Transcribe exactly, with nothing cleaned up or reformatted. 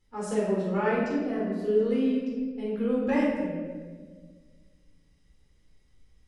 As I was writing, I was relieved and grew better.